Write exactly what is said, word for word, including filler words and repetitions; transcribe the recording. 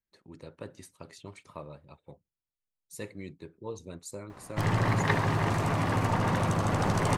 où t'as pas de distraction, tu travailles à fond. Cinq minutes de pause, vingt-cinq, cinq, dix.